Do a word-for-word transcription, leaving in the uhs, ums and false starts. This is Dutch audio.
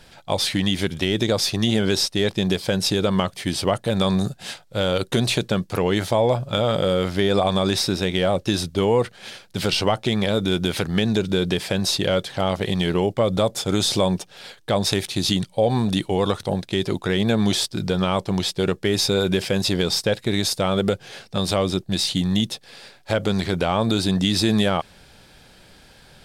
Als je niet verdedigt, als je niet investeert in defensie, dan maakt je zwak en dan uh, kun je ten prooi vallen. Hè. Uh, vele analisten zeggen, ja, het is door de verzwakking, hè, de, de verminderde defensieuitgaven in Europa, dat Rusland kans heeft gezien om die oorlog te ontketen. Oekraïne moest, de NATO moest de Europese defensie veel sterker gestaan hebben, dan zouden ze het misschien niet hebben gedaan. Dus in die zin, ja...